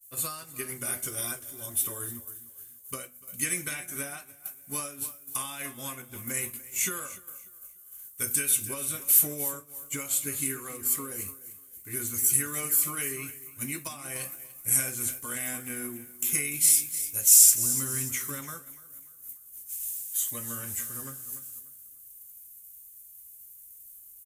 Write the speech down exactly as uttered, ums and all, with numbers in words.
Hassan, getting back to that, long story, but getting back to that was I wanted to make sure that this wasn't for just the Hero three. Because the Hero three, when you buy it, it has this brand new case that's slimmer and trimmer. Slimmer and trimmer.